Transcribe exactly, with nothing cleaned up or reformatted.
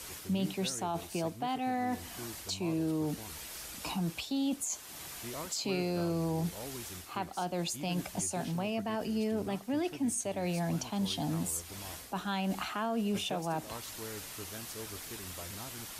make yourself feel better, to compete, to have others think a certain way about you. Like, really consider your intentions behind how you show up